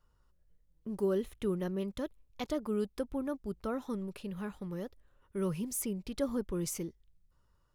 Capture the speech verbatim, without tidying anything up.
Golf টুৰ্ণামেণ্টত এটা গুৰুত্বপূৰ্ণ পুটৰ সন্মুখীন হোৱাৰ সময়ত ৰহিম চিন্তিত হৈ পৰিছিল।